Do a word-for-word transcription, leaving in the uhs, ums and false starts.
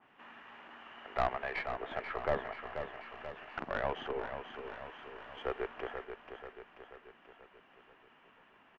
domination of the central government, I also said that